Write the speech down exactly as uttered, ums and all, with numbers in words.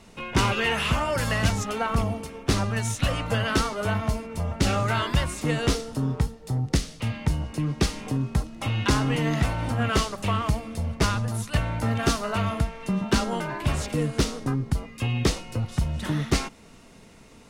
I've been holding out so long, I've been sleeping all alone. Lord, I miss you. I've been hanging on the phone, I've been sleeping all alone. I won't kiss you.